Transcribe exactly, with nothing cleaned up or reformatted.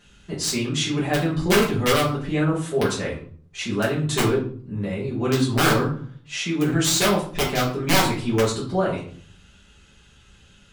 It seems she would have employed her on the pianoforte. She led him to it, nay, what is more, she would herself pick out the music he was to play.